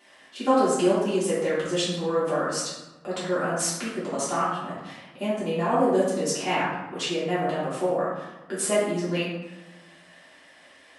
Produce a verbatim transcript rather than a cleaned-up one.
She felt as guilty as if their positions were reversed, but to her unspeakable astonishment, Anthony not only lifted his cap, which he had never done before, but said easily,